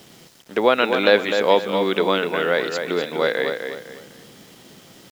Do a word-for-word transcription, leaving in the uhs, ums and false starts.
The one on the left is all blue, the one on the right is blue and white, right?